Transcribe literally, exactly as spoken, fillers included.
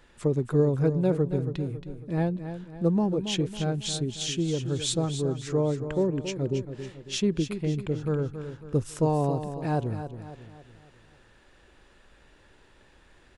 for the girl had never been deep, and the moment she fancied she and her son were drawing toward each other, she became to her the thawed adder.